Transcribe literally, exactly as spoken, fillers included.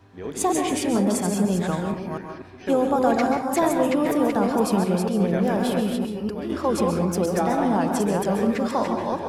下面是新闻的详细内容。有报道称，在维州自由党候选人蒂梅利尔逊与独立候选人佐斯丹尼尔激烈交锋之后，